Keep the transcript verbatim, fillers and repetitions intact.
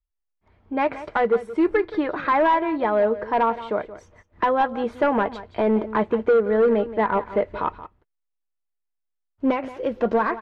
Next are the super cute highlighter yellow cut-off shorts. I love these so much, and I think they really make the outfit pop. Next is the black